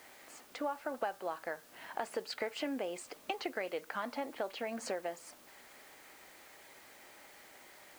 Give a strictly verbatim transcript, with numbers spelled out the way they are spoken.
to offer WebBlocker, a subscription-based integrated content filtering service.